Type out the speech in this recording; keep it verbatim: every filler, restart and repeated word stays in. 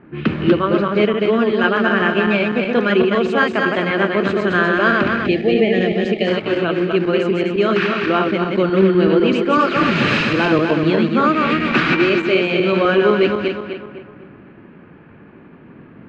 Lo vamos a hacer con la banda malagueña Efecto Mariposa, capitaneada por Susana Alba, que vuelven a la música después de algún tiempo de silencio. Lo hacen con un nuevo disco, titulado Comienzo, de ese nuevo álbum.